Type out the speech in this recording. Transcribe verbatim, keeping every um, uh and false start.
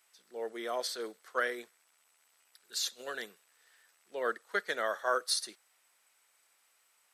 Lord, we also pray this morning, Lord, quicken our hearts to